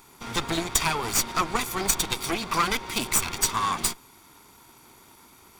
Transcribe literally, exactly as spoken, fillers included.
The Blue Towers, a reference to the three granite peaks at its heart.